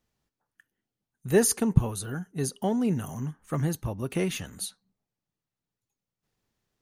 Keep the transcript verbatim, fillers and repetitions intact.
This composer is only known from his publications.